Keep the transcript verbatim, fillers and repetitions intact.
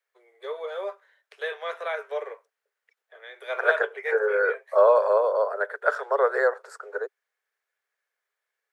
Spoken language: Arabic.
جو هوا تلاقي المايه طلعت بره، يعني انا اتغرقنا كنت قبل كده كتير يعني. اه اه اه انا كانت اخر مره ليا رحت اسكندريه